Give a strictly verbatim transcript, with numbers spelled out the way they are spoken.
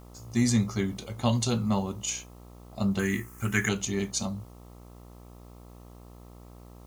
These include a content knowledge and a pedagogy exam.